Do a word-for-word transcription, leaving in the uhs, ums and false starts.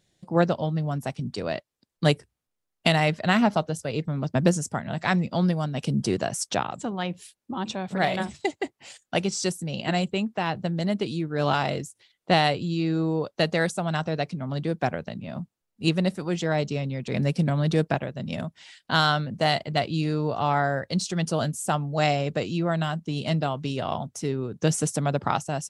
we're the only ones that can do it. Like, and I've, and I have felt this way even with my business partner. Like I'm the only one that can do this job. It's a life mantra for right. Dana. Like it's just me. And I think that the minute that you realize that you, that there is someone out there that can normally do it better than you, even if it was your idea and your dream, they can normally do it better than you. Um, that, that you are instrumental in some way, but you are not the end all be all to the system or the process